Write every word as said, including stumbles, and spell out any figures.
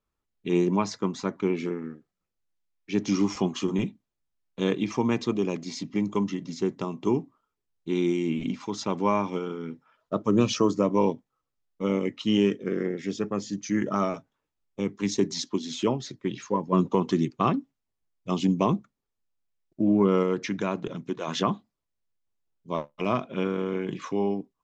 Et moi, c'est comme ça que je, j'ai toujours fonctionné. Euh, il faut mettre de la discipline, comme je disais tantôt, et il faut savoir euh, la première chose d'abord, euh, qui est, euh, je ne sais pas si tu as euh, pris cette disposition, c'est qu'il faut avoir un compte d'épargne dans une banque où euh, tu gardes un peu d'argent. Voilà, euh, il faut